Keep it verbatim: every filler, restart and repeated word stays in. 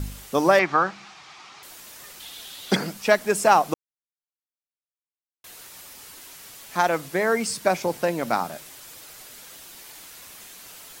the laver. Check this out. The had a very special thing about it.